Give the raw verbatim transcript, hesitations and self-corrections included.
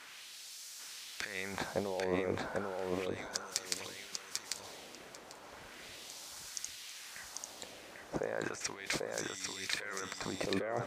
pain and all pain of and all of the so yeah, just wait for yeah, just wait for it to be killed off.